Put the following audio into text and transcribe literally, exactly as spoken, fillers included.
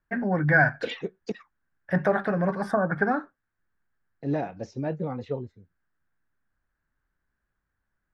ورجعت. انت رحت الامارات اصلا قبل كده؟ لا، بس مقدم على شغل فيه.